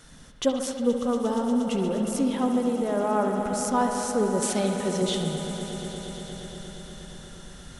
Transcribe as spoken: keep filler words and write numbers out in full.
Just look around you and see how many there are in precisely the same position.